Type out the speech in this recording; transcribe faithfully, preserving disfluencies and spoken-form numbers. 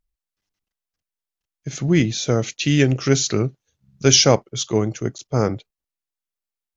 If we serve tea and crystal, the shop is going to expand.